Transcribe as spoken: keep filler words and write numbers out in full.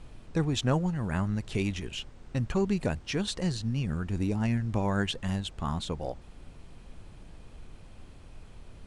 There was no one around the cages, and Toby got just as near to the iron bars as possible.